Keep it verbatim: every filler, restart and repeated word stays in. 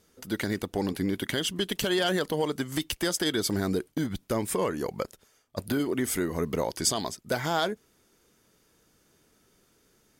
Du kan hitta på någonting nytt. Du kanske byter karriär helt och hållet. Det viktigaste är det som händer utanför jobbet. Att du och din fru har det bra tillsammans. Det här